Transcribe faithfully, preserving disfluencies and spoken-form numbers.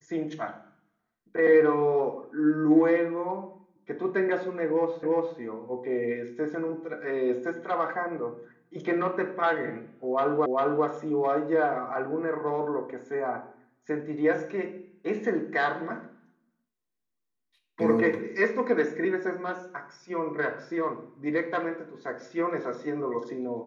sin char. Pero luego que tú tengas un negocio o que estés, en un tra eh, estés trabajando y que no te paguen o algo, o algo así, o haya algún error, lo que sea, ¿sentirías que es el karma? Porque Pero, esto que describes es más acción-reacción, directamente tus acciones haciéndolo, sino